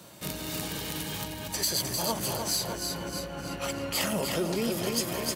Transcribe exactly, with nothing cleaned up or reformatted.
This is marvelous. I cannot believe it.